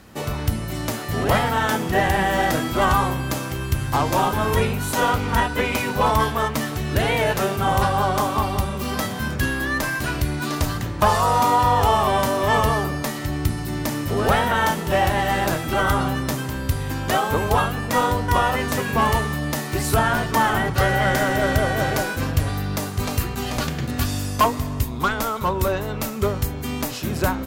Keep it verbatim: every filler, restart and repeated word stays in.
When I'm dead and gone, I wanna leave some happy woman living on. Oh, when I'm dead and gone, don't want nobody to moan beside my bed. Oh, Mama Linda, she's out